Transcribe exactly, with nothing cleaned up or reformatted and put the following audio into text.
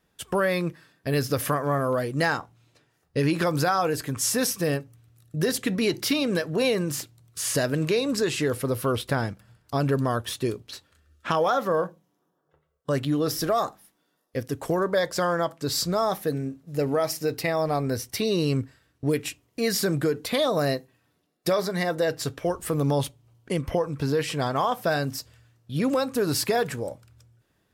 spring and is the front runner right now. If he comes out as consistent, this could be a team that wins seven games this year for the first time under Mark Stoops. However, like you listed off, if the quarterbacks aren't up to snuff and the rest of the talent on this team, which is some good talent, doesn't have that support from the most important position on offense, you went through the schedule.